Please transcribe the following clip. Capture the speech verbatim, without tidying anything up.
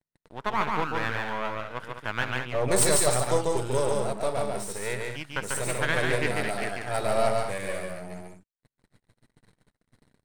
وطبعا كله يعني هو واخد ثمانية هو ميسي يستحقهم كلهم طبعا، بس ايه بس انا بتكلم على على